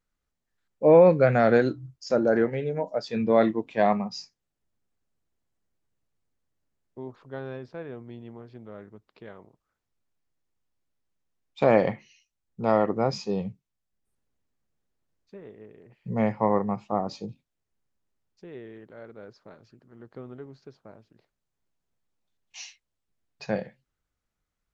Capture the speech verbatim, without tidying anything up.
O ganar el salario mínimo haciendo algo que amas. Uf, ganar el salario mínimo haciendo algo que amo. Sí, la verdad sí. Sí, Mejor, más fácil. sí, la verdad es fácil. Lo que a uno le gusta es fácil. Sí.